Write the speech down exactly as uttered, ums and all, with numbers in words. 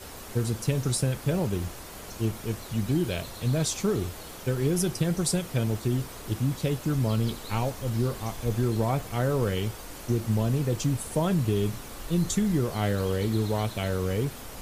there's a ten percent penalty if, if you do that. And that's true. There is a ten percent penalty if you take your money out of your of your Roth I R A with money that you funded into your I R A, your Roth I R A,